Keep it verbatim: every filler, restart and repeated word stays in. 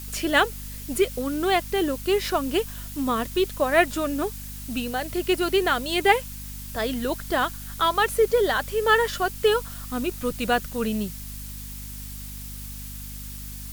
ভাবছিলাম যে অন্য একটা লোকের সঙ্গে মারপিট করার জন্য বিমান থেকে যদি নামিয়ে দেয়, তাই লোকটা আমার সিটে লাথি মারা সত্ত্বেও আমি প্রতিবাদ করিনি।